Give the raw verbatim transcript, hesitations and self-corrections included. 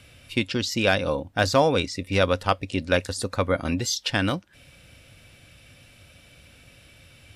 Future C I O. As always, if you have a topic you'd like us to cover on this channel,